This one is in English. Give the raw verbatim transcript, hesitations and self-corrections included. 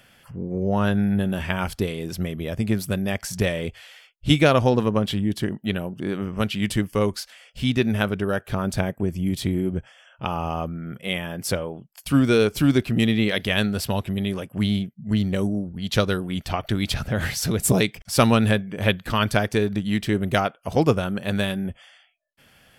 one and a half days, maybe. I think it was the next day. He got a hold of a bunch of YouTube, you know, a bunch of YouTube folks. He didn't have a direct contact with YouTube. Um, and so through the, through the community, again, the small community, like we, we know each other, we talk to each other. So it's like someone had, had contacted YouTube and got a hold of them. And then